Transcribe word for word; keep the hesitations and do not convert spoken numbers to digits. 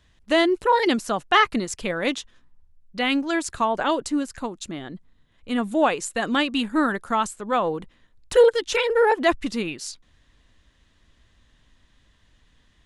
Then, throwing himself back in his carriage, Danglars called out to his coachman, in a voice that might be heard across the road, "To the Chamber of Deputies!"